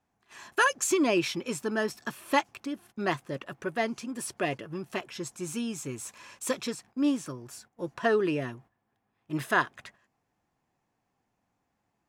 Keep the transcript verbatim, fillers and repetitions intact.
Vaccination is the most effective method of preventing the spread of infectious diseases, such as measles or polio. In fact,